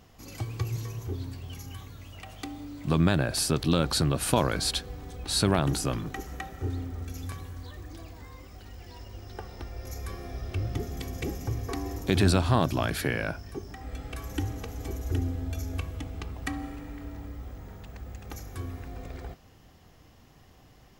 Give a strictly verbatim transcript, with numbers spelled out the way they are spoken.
The menace that lurks in the forest surrounds them. It is a hard life here.